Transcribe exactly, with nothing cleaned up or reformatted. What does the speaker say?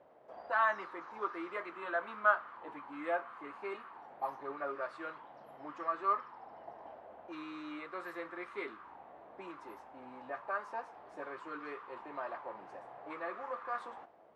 tan efectivo, te diría que tiene la misma efectividad que el gel, aunque una duración mucho mayor. Y entonces entre gel, pinches y las tanzas se resuelve el tema de las cornisas. En algunos casos